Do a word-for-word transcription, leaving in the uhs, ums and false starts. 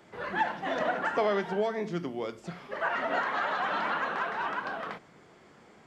So I was walking through the woods.